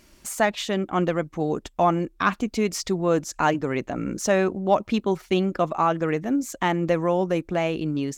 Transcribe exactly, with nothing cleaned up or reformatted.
section on the report on attitudes towards algorithms. So what people think of algorithms and the role they play in news